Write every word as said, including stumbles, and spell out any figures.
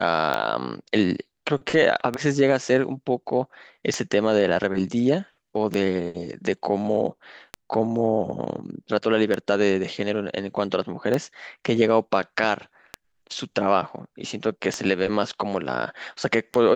am, el, creo que a veces llega a ser un poco ese tema de la rebeldía o de, de cómo, cómo trató la libertad de, de género en, en cuanto a las mujeres, que llega a opacar su trabajo y siento que se le ve más como la, o sea que pues,